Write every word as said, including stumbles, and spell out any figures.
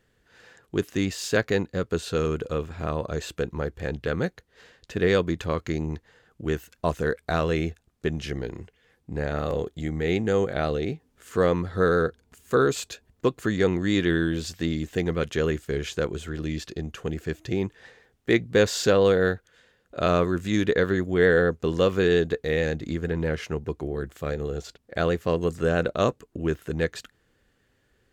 with the second episode of How I Spent My Pandemic. Today I'll be talking with author Ali Benjamin. Now, you may know Ali from her first book for young readers, The Thing About Jellyfish, that was released in twenty fifteen. Big bestseller, uh, reviewed everywhere, beloved, and even a National Book Award finalist. Ali followed that up with the next